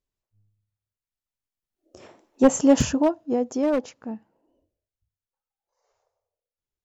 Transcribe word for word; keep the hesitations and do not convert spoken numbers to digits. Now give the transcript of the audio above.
Если шо, я девочка.